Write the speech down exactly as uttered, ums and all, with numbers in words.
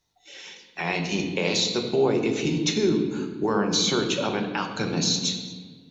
And he asked the boy if he too were in search of an alchemist.